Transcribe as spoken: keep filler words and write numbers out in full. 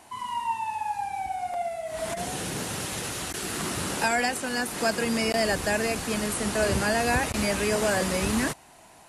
Ahora son las cuatro y media de la tarde aquí en el centro de Málaga, en el río Guadalmedina.